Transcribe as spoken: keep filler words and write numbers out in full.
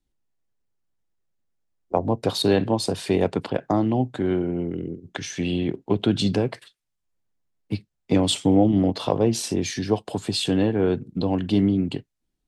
Alors moi, personnellement, ça fait à peu près un an que, que je suis autodidacte. Et, et en ce moment, mon travail, c'est, je suis joueur professionnel euh, dans le gaming.